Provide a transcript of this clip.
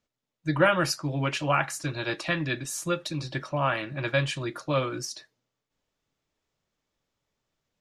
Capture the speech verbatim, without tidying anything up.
The grammar school which Laxton had attended slipped into decline and eventually closed.